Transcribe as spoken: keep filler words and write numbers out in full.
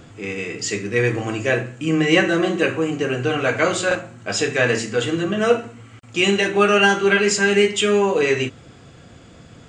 eh, se debe comunicar inmediatamente al juez interventor en la causa acerca de la situación del menor, quien de acuerdo a la naturaleza del hecho eh,